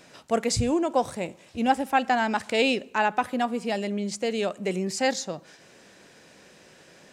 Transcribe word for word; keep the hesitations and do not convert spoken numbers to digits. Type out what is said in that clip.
Porque si uno coge, y no hace falta nada más que ir a la página oficial del Ministerio del Inserso,